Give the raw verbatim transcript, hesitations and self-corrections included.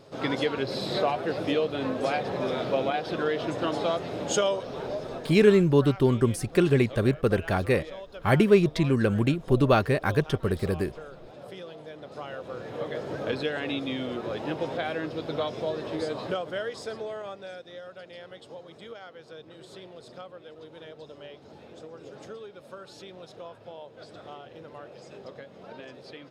Going to give it a softer feel than last, the last iteration of Trump soft. So கீறலின் போது தோன்றும் சிக்கல்களை தவிர்ப்பதற்காக அடிவயிற்றில் உள்ள முடி பொதுவாக அகற்றப்படுகிறது. Is there any new like dimple patterns with the golf ball that you guys? No, very similar on the the aerodynamics. What we do have is a new seamless cover that we've been able to make. So we're truly the first seamless golf ball uh, in the market. Okay. And then same